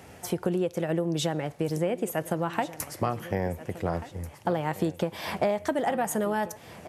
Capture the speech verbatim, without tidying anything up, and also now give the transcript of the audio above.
في كلية العلوم بجامعة بيرزيت. يسعد صباحك. صباح الخير، يعطيك العافية. الله يعافيك. قبل أربع سنوات